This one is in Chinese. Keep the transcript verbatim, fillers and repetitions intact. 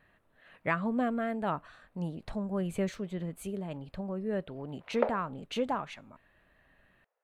然后慢慢的你通过一些数据的积累，你通过阅读，你知道你知道什么，